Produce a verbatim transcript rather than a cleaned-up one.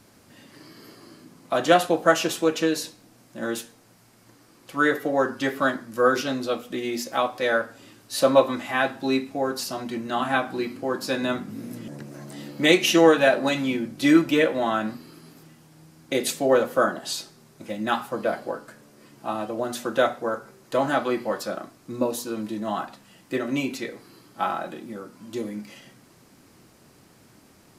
Adjustable pressure switches, there's three or four different versions of these out there. Some of them have bleed ports, some do not have bleed ports in them. Make sure that when you do get one, it's for the furnace, okay, not for ductwork. Uh, the ones for ductwork don't have bleed ports in them. Most of them do not. They don't need to. Uh, you're doing